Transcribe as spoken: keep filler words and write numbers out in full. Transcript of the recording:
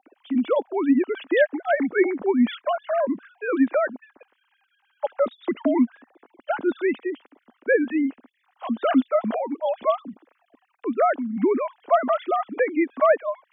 Kind zou voor ihre Stärken einbringen, wo sie Spaß haben. Sie sagen, auf das zu tun, das ist richtig. Wenn Sie am Samstagmorgen aufwachen und sagen, nur noch zweimal schlafen, dann geht's weiter.